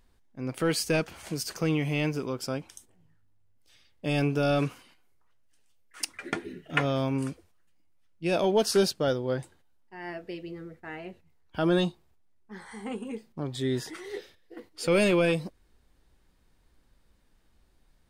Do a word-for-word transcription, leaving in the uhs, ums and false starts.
And the first step is to clean your hands, it looks like. And, um, um, yeah, oh, what's this, by the way? Uh, baby number five. How many? Five. Oh, jeez. So anyway,